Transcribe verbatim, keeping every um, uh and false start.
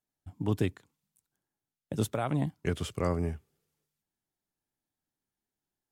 butik. Je to správně? Je to správně.